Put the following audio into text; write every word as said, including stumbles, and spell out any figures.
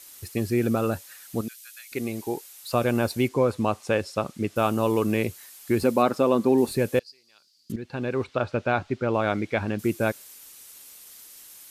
silmälle, mutta nyt jotenkin niin kuin sarjan näissä vikoismatseissa, mitä on ollut, niin kyllä se Barsalla on tullut sieltä esiin, ja nyt hän edustaa sitä tähtipelaajaa, mikä hänen pitää.